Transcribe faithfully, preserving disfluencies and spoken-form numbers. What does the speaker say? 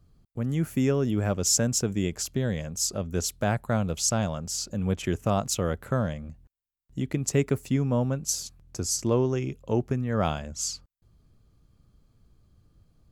When you feel you have a sense of the experience of this background of silence in which your thoughts are occurring, you can take a few moments to slowly open your eyes.